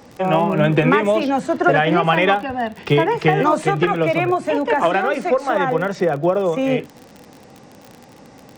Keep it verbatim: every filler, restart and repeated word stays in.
No, lo entendemos Maxi, nosotros de la misma manera que, que, que nosotros que queremos educación Ahora, ¿no hay sexual. forma de ponerse de acuerdo? Sí. Eh,